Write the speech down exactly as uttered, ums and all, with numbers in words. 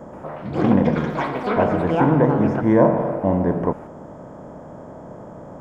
cylinder. As the cylinder is here on the